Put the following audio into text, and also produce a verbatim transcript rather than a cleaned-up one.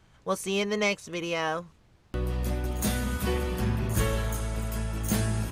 We'll see you in the next video.